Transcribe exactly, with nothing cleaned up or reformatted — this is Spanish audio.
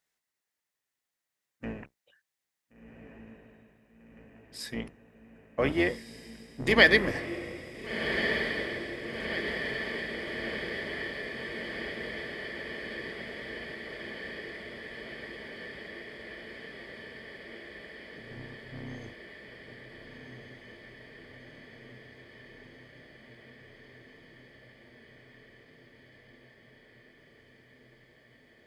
Mm, sí. Oye, dime, dime.